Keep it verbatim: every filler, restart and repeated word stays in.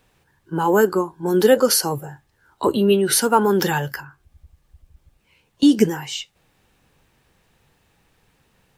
małego, mądrego sowę o imieniu Sowa Mądralka. Ignaś!